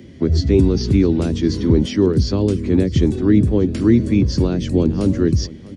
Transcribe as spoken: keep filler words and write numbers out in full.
with stainless steel latches to ensure a solid connection. three point three feet slash one hundreds,